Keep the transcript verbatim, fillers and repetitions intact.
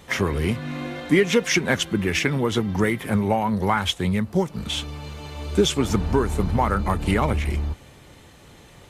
Truly, the Egyptian expedition was of great and long-lasting importance. This was the birth of modern archaeology.